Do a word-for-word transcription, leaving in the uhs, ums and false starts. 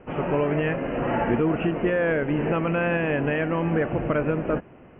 Sokolovně. Je to určitě významné nejenom jako prezentace